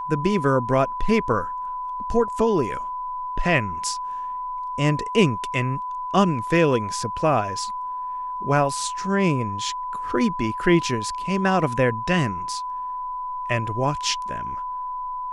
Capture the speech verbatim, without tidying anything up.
The beaver brought paper, a portfolio, pens, and ink in unfailing supplies, while strange, creepy creatures came out of their dens and watched them.